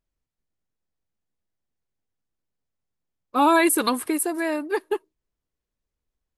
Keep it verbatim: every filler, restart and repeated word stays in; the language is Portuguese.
Ai, isso eu não fiquei sabendo.